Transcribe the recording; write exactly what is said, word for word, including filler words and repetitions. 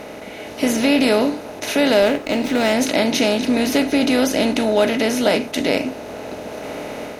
His video, Thriller, influenced and changed music videos into what it is like today.